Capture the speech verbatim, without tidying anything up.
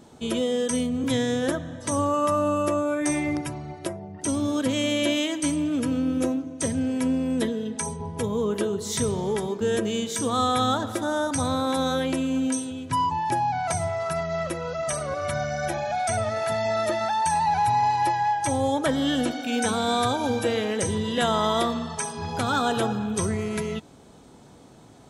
ഓമൽക്കിനാവുകളെല്ലാം കാലം